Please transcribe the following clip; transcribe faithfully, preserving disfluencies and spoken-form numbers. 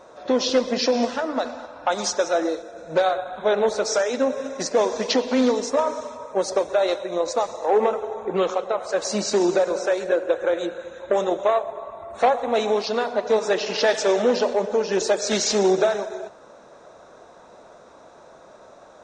То, с чем пришел Мухаммад, они сказали, да, повернулся к Саиду и сказал, ты что, принял ислам? Он сказал, да, я принял ислам. Умар ибн аль-Хаттаб со всей силы ударил Саида до крови. Он упал. Фатима, его жена, хотела защищать своего мужа, он тоже ее со всей силы ударил.